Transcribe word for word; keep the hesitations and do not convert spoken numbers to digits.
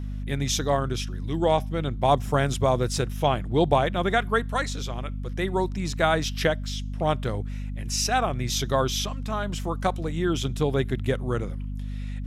in the cigar industry. Lou Rothman and Bob Franzbaugh that said, fine, we'll buy it. Now, they got great prices on it, but they wrote these guys checks pronto and sat on these cigars sometimes for a couple of years until they could get rid of them.